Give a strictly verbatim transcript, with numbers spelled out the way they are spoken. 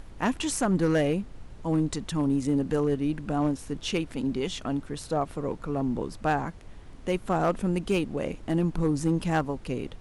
After some delay, owing to Tony's inability to balance the chafing dish on Cristoforo Colombo's back, they filed from the gateway, an imposing cavalcade.